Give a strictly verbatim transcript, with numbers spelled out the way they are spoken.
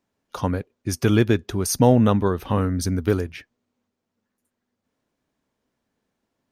Comet is delivered to a small number of homes in the village.